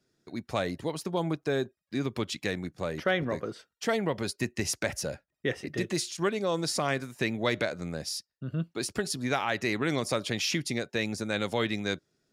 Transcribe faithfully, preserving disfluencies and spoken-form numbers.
that we played. What was the one with the the other budget game we played? Train Robbers. The, Train Robbers did this better. Yes, it, it did. did this running on the side of the thing way better than this. Mm-hmm. But it's principally that idea, running on the side of the train, shooting at things and then avoiding the